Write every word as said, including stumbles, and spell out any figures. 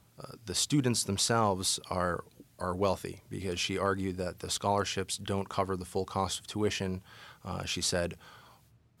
uh, the students themselves are are wealthy, because she argued that the scholarships don't cover the full cost of tuition. Uh, she said,